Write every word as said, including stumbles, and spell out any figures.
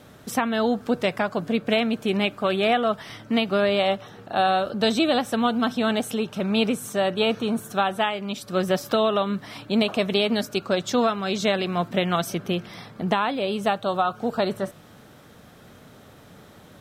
same upute kako pripremiti neko jelo, nego je uh, doživjela sam odmah i one slike, miris djetinjstva, zajedništvo za stolom i neke vrijednosti koje čuvamo i želimo prenositi dalje i zato ova kuharica